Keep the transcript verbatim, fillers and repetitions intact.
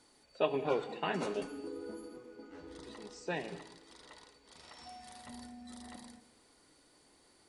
Self-imposed time limit. It's insane.